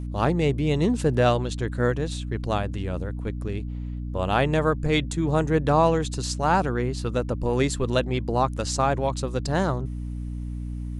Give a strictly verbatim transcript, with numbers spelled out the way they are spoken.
"I may be an infidel, Mister Curtis," replied the other quickly, "but I never paid two hundred dollars to Slattery so that the police would let me block the sidewalks of the town."